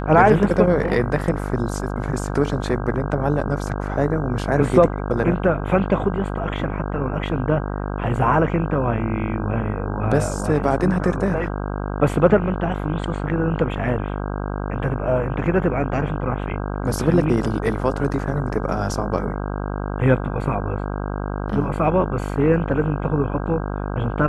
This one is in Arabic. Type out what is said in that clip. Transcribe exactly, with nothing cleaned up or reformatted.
انا غير عايز كده اصلا. داخل في الس... في السيتويشن شيب اللي انت معلق نفسك في حاجة ومش عارف هي دي بالظبط. ولا لا. انت فانت خد يا اسطى اكشن، حتى لو الاكشن ده هيزعلك انت وهي وهي وهي- بس وهيحس بعدين ان انت مكتئب. هترتاح. بس بدل ما انت قاعد في النص اصلا كده انت مش عارف، انت تبقى انت كده تبقى انت عارف انت رايح فين. بس بقول لك ايه، فاهمني؟ ال- الفترة دي فعلا بتبقى صعبة قوي. هي بتبقى صعبه يا اسطى، بتبقى مم. صعبه، بس هي انت لازم تاخد الخطوه عشان تعرف